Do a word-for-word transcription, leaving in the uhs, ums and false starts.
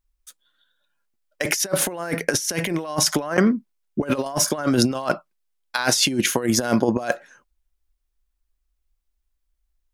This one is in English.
except for like a second last climb, where the last climb is not as huge, for example, but